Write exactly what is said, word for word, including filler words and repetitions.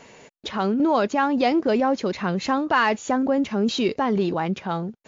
承诺将严格要求厂商把相关程序办理完成。